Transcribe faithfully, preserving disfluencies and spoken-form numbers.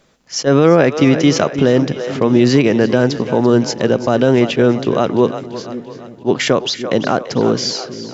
Several activities are planned, from music and a dance performance at the Padang Atrium to artwork workshops and art tours.